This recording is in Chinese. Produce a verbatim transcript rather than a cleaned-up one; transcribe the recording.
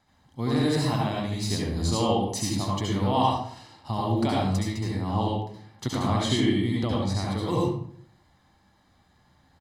我觉得是还蛮明显的。有时候起床觉得哇，好无感今天，然后就赶快去运动一下，就哦。